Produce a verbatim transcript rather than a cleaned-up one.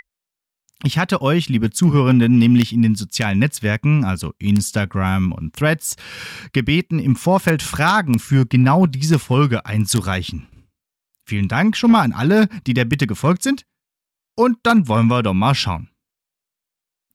Ich hatte euch, liebe Zuhörenden, nämlich in den sozialen Netzwerken, also Instagram und Threads, gebeten, im Vorfeld Fragen für genau diese Folge einzureichen. Vielen Dank schon mal an alle, die der Bitte gefolgt sind. Und dann wollen wir doch mal schauen.